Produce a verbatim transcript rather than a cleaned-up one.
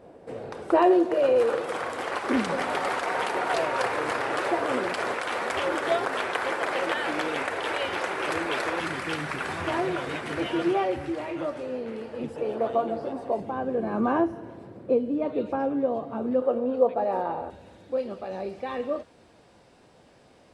Saben que... Quería decir algo que este, lo conocemos con Pablo nada más. El día que Pablo habló conmigo para, bueno, para el cargo,